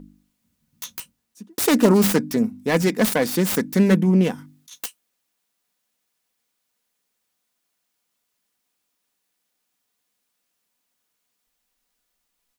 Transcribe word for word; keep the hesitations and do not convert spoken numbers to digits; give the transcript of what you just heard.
Cikin shekaru sittin ya je ƙasashe sittin na duniya.